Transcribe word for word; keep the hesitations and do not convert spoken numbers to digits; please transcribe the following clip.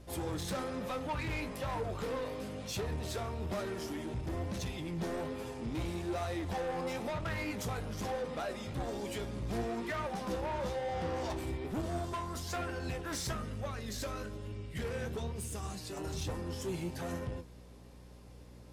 左山翻过一条河，千山万水永不寂寞。你来过，年华没传说，百里杜鹃不凋落。乌蒙山连着山外山，月光洒下了香水滩。